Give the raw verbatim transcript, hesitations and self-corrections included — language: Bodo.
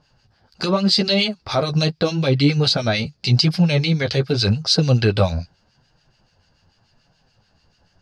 गोबांसिनै भारतनाट्यम बायदि मोसानाय दिन्थिफुंनायनि मेथाइफोरजों सोमोन्दो दं।